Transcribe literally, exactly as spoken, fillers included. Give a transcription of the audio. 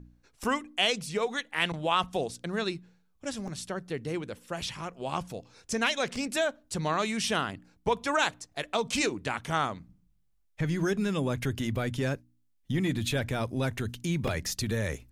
Fruit, eggs, yogurt, and waffles. And really, who doesn't want to start their day with a fresh, hot waffle? Tonight, La Quinta, tomorrow you shine. Book direct at L Q dot com. Have you ridden an electric e-bike yet? You need to check out Electric E-Bikes today.